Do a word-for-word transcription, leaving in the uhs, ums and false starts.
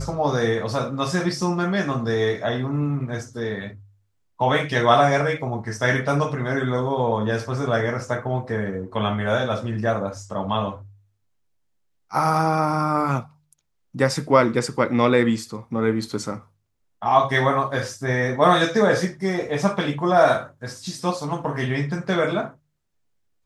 como de, o sea, no sé si has visto un meme en donde hay un, este, joven que va a la guerra y como que está gritando primero y luego ya después de la guerra está como que con la mirada de las mil yardas, traumado. Ah, ya sé cuál, ya sé cuál. No la he visto, no la he visto esa. Ah, ok, bueno, este, bueno, yo te iba a decir que esa película es chistoso, ¿no? Porque yo intenté verla